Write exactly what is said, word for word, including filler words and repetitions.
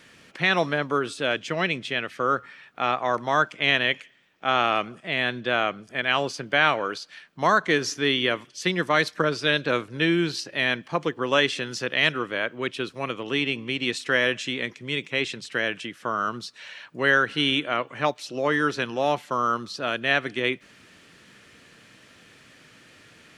Panel members uh, joining Jennifer uh, are Mark Anik um, and, um, and Allison Bowers. Mark is the uh, Senior Vice President of News and Public Relations at Androvet, which is one of the leading media strategy and communication strategy firms, where he uh, helps lawyers and law firms uh, navigate